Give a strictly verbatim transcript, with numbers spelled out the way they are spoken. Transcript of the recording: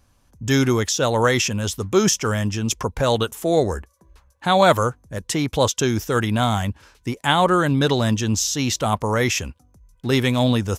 due to acceleration as the booster engines propelled it forward. However, at T plus two thirty-nine, the outer and middle engines ceased operation, leaving only the